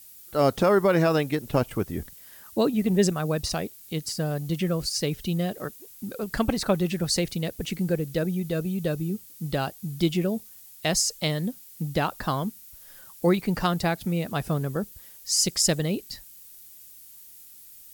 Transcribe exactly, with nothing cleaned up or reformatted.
Uh, tell everybody how they can get in touch with you. Well, you can visit my website. It's uh, Digital Safety Net, or the company's called Digital Safety Net, but you can go to w w w dot digital s n dot com, or you can contact me at my phone number, six seven eight